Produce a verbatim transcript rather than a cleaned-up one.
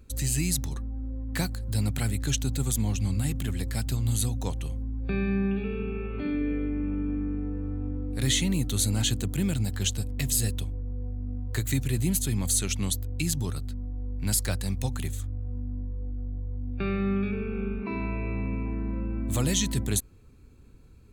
сти за избор как да направи къщата възможно най-привлекателна за окото. Решението за нашата примерна къща е взето. Какви предимства има всъщност изборът на скатен покрив? Валежите през